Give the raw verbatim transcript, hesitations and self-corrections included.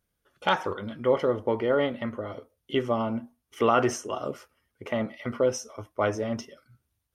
Catherine, daughter of Bulgarian Emperor Ivan Vladislav, became Empress of Byzantium.